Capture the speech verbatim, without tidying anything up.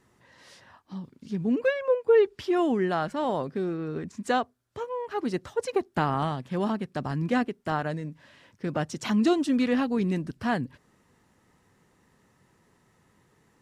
어, 이게 몽글몽글 피어올라서 그 진짜 빵 하고 이제 터지겠다, 개화하겠다, 만개하겠다라는 그 마치 장전 준비를 하고 있는 듯한